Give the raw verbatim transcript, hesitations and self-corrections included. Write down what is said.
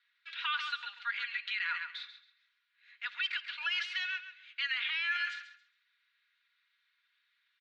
Impossible for him to get out. If we could place him in the hands